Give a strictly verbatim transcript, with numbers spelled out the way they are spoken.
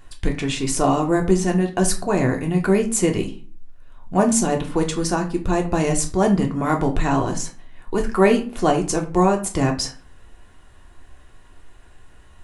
The picture she saw represented a square in a great city, one side of which was occupied by a splendid marble palace with great flights of broad steps